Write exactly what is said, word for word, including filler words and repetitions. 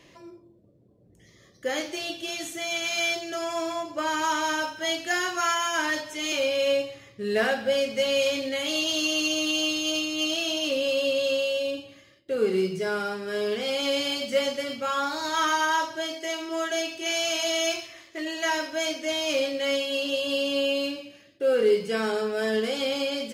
कदी किसे नो बाप गवाचे लभदे नहीं, टुर जावणे जद बाप ते मुड़ के लभदे नहीं, टुर जावणे